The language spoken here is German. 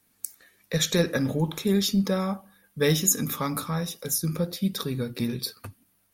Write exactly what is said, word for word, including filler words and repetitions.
Er stellt ein Rotkehlchen dar, welches in Frankreich als Sympathieträger gilt.